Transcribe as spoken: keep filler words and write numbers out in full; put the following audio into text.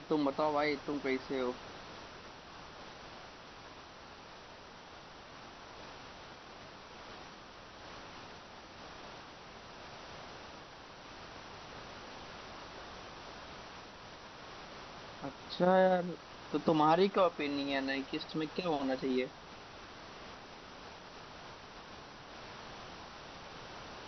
तुम बताओ भाई, तुम कैसे हो? अच्छा यार, तो तुम्हारी क्या ओपिनियन है कि इसमें क्या होना चाहिए?